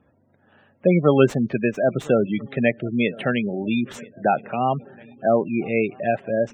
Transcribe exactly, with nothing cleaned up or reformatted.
Thank you for listening to this episode. You can connect with me at turning leafs dot com, L E A F S